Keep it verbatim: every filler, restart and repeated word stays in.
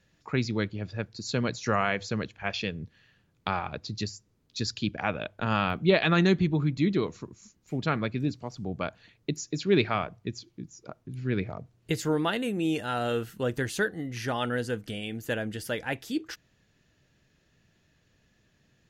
crazy work. You have to have to, so much drive, so much passion uh, to just just keep at it. Uh, yeah, and I know people who do do it for, for full time. Like, it is possible, but it's it's really hard. It's it's it's really hard. It's reminding me of, like, there's certain genres of games that I'm just like, I keep